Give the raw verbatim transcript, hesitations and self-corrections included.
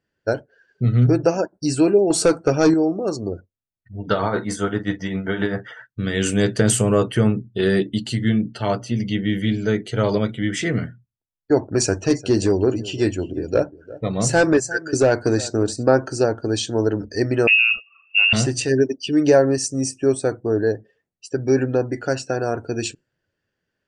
Hı hı. Böyle daha izole olsak daha iyi olmaz mı? Daha izole dediğin böyle mezuniyetten sonra atıyorum e, iki gün tatil gibi villa kiralamak gibi bir şey mi? Yok mesela tek gece olur, iki gece olur ya da. Tamam. Sen mesela kız arkadaşını alırsın, ben kız arkadaşımı alırım, Emine işte Ha? çevrede kimin gelmesini istiyorsak böyle işte bölümden birkaç tane arkadaşım.